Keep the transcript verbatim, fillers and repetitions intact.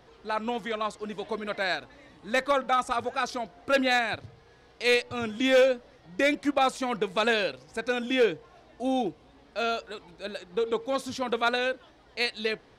la non-violence au niveau communautaire. L'école, dans sa vocation première, est un lieu d'incubation de valeurs. C'est un lieu où, euh, de, de construction de valeurs, et les